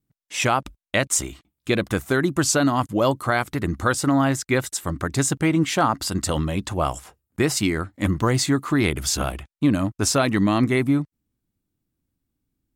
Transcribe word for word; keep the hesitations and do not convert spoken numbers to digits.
Shop Etsy. Get up to thirty percent off well-crafted and personalized gifts from participating shops until May twelfth. This year, embrace your creative side. You know, the side your mom gave you.